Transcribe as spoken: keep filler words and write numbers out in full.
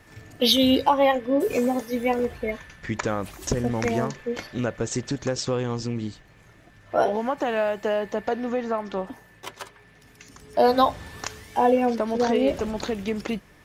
J'ai eu arrière-goût et mort d'hiver nucléaire. Putain, tellement bien. On a passé toute la soirée en zombie. Ouais. Au moment, t'as pas de nouvelles armes, toi? Euh, non. Allez, on t'as montré, t'as montré le gameplay.